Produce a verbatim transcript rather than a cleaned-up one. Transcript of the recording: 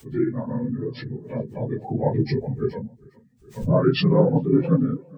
যে নানা ইউনিভার্সিটি তাদের খুব আলোচনা পেতাম। আর এছাড়া আমাদের এখানে